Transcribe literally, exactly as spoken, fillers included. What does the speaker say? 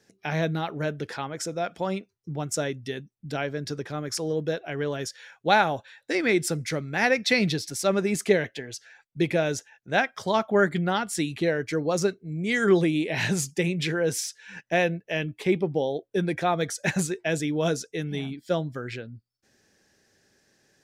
I had not read the comics at that point. Once I did dive into the comics a little bit, I realized, wow, they made some dramatic changes to some of these characters, because that Clockwork Nazi character wasn't nearly as dangerous and, and capable in the comics as, as he was in the yeah. film version.